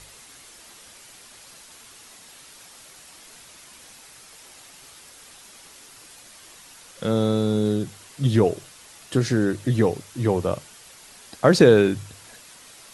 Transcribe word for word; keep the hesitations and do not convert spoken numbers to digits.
呃，有，就是有有的，而且